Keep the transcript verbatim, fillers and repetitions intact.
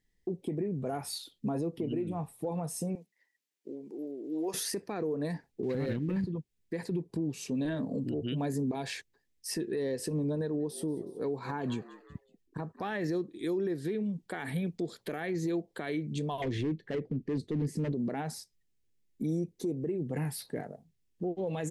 eu quebrei o braço, mas eu quebrei hum. de uma forma assim, o, o, o osso separou, né? O, é, perto, do, perto do pulso, né? Um uhum. pouco mais embaixo. Se, é, se não me engano, era o osso, é o rádio. Rapaz, eu, eu levei um carrinho por trás e eu caí de mau jeito, caí com o peso todo em cima do braço e quebrei o braço, cara. Pô, mas